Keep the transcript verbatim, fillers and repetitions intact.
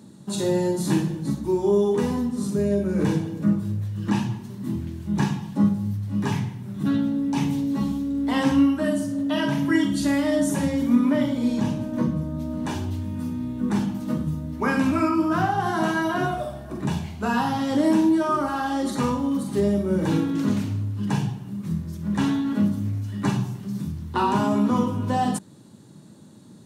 Chances growing slimmer. And there's every chance they make when the love light in your eyes grows dimmer. I know that